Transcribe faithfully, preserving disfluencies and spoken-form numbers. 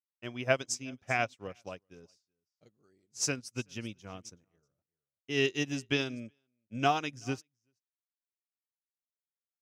and we haven't seen pass rush like this since the Jimmy Johnson era. It, it has been non-existent.